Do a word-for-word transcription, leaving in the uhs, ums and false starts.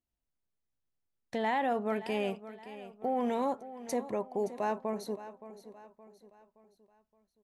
Claro, porque uno se preocupa por su